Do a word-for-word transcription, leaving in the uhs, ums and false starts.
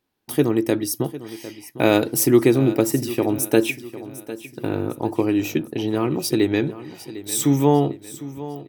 dans l'établissement, euh, c'est l'occasion de passer différentes statues euh, en Corée du Sud. Généralement, c'est les mêmes. Souvent,